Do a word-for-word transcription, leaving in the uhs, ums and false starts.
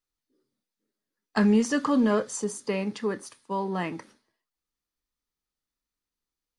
A musical note sustained to its full length.